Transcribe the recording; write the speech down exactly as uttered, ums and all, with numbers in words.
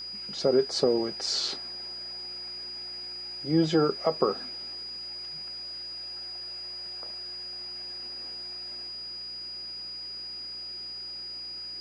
set it so it's user upper.